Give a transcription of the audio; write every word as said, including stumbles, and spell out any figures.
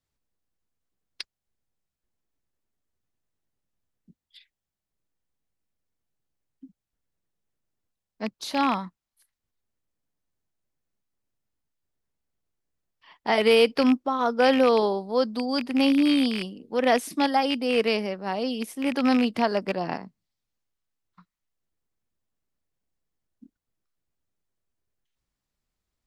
अच्छा। अरे तुम पागल हो। वो दूध नहीं, वो रसमलाई दे रहे हैं भाई, इसलिए तुम्हें मीठा लग रहा है।